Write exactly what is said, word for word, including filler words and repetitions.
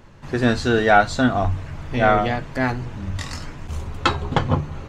之前是鸭肾啊，还有鸭肝。嗯